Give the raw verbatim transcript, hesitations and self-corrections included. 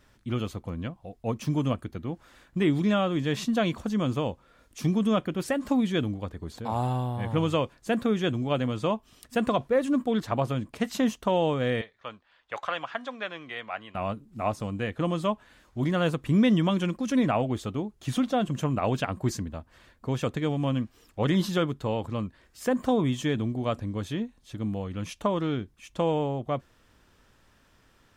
이루어졌었거든요. 어, 어, 중고등학교 때도. 근데 우리나라도 이제 신장이 커지면서 중고등학교도 센터 위주의 농구가 되고 있어요. 아. 네, 그러면서 센터 위주의 농구가 되면서 센터가 빼주는 볼을 잡아서 캐치앤슈터의 그런 역할에만 한정되는 게 많이 나와, 나왔었는데 그러면서 우리나라에서 빅맨 유망주는 꾸준히 나오고 있어도 기술자는 좀처럼 나오지 않고 있습니다. 그것이 어떻게 보면 어린 시절부터 그런 센터 위주의 농구가 된 것이 지금 뭐 이런 슈터를 슈터가